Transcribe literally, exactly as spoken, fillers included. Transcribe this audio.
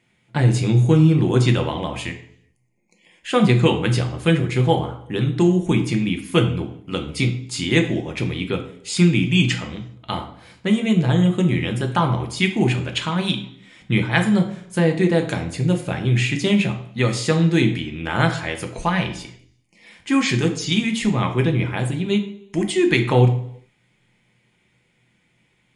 爱情婚姻逻辑的王老师。上节课我们讲了分手之后啊，人都会经历愤怒、冷静、结果这么一个心理历程啊。那因为男人和女人在大脑机构上的差异，女孩子呢在对待感情的反应时间上要相对比男孩子快一些，这就使得急于去挽回的女孩子因为不具备高